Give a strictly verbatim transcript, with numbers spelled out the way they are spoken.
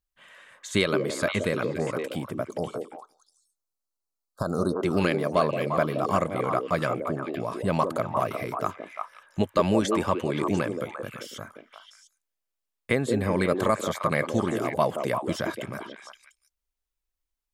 Siellä, missä etelän vuoret kiitivät ohi. Hän yritti unen ja valveen välillä arvioida ajan kulkua ja matkan vaiheita, mutta muisti hapuili unenpöhperössä. Ensin he olivat ratsastaneet hurjaa vauhtia pysähtymättä.